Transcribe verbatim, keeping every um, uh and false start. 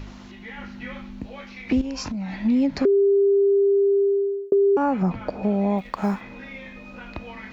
песня нету клава кока.